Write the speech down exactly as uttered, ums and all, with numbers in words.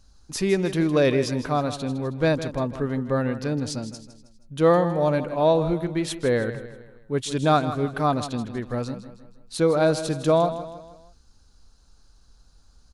He and the two ladies in Coniston were bent upon proving Bernard's innocence. Durham wanted all who could be spared, which did not include Coniston, to be present, so as to daunt